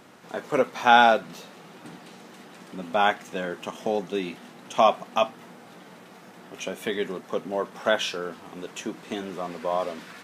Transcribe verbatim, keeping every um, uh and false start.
I put a pad in the back there to hold the top up, which I figured would put more pressure on the two pins on the bottom.